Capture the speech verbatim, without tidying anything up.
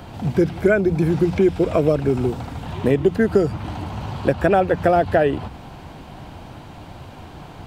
de grandes difficultés pour avoir de l'eau. Mais depuis que le canal de Kalakaï